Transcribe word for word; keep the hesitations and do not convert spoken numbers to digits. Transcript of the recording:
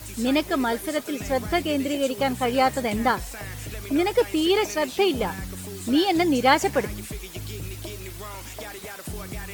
നിനക്ക് മത്സരത്തിൽ ശ്രദ്ധ കേന്ദ്രീകരിക്കാൻ കഴിയാത്തത് എന്താ? നിനക്ക് തീരെ ശ്രദ്ധയില്ല. നീ എന്നെ നിരാശപ്പെടുത്തി.